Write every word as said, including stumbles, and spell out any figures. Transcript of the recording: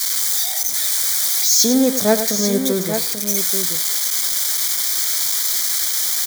синий трактор на ютубе